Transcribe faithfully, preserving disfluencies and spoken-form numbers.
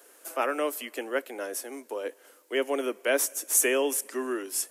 I don't know if you can recognize him, but we have one of the best sales gurus